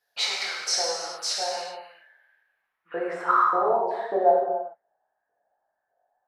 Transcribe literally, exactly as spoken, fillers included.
כשתרצה ונוצא, ויזכרו תפילה.